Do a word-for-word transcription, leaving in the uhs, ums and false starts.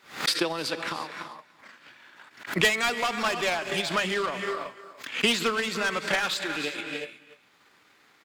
Still in his account. Gang, I love my dad. He's my hero. He's the reason I'm a pastor today.